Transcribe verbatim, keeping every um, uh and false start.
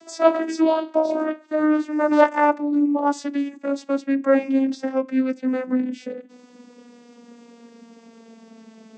Some examples right there is remember Apple Lumosity. Those supposed to be brain games to help you with your memory and shit.